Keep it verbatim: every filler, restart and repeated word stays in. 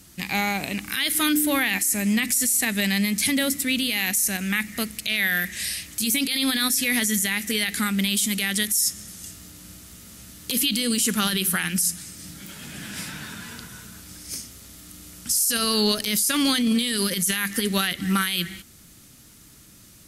uh, an iPhone four S, a Nexus seven, a Nintendo three D S, a MacBook Air. Do you think anyone else here has exactly that combination of gadgets? If you do, we should probably be friends. So if someone knew exactly what my